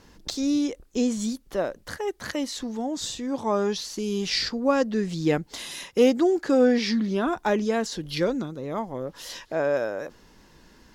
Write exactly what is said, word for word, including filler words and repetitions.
qui hésite très très souvent sur euh, ses choix de vie. Et donc euh, Julien, alias John, hein, d'ailleurs, euh, euh,